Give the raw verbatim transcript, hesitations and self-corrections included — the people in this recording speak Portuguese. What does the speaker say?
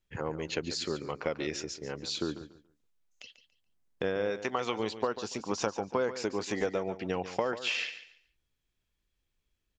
Realmente absurdo, uma cabeça assim, absurdo. É, tem mais algum esporte assim que você acompanha, que você consiga dar uma opinião forte?